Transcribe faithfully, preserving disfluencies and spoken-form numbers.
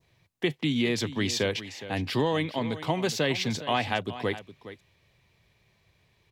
fifty years of research and drawing on the conversations I had with great